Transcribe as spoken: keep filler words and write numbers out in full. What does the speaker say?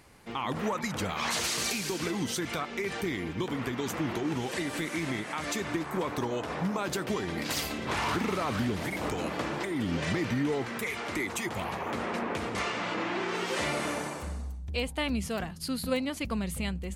Aguadilla y W Z E T noventa y dos punto uno F M H D cuatro Mayagüez. Radio Grito, el medio que te lleva. Esta emisora, sus dueños y comerciantes